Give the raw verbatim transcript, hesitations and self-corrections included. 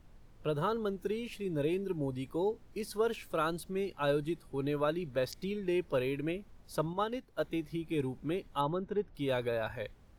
प्रधानमंत्री श्री नरेंद्र मोदी को इस वर्ष फ्रांस में आयोजित होने वाली बैस्टिल डे परेड में सम्मानित अतिथि के रूप में आमंत्रित किया गया है।